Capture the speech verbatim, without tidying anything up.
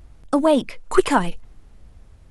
Awake, Quickeye!